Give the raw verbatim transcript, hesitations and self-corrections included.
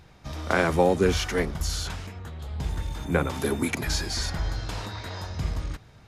I have all their strengths, none of their weaknesses.